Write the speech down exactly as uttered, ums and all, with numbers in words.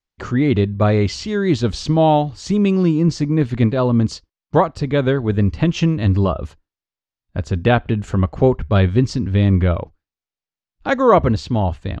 created by a series of small, seemingly insignificant elements brought together with intention and love. That's adapted from a quote by Vincent van Gogh. I grew up in a small family.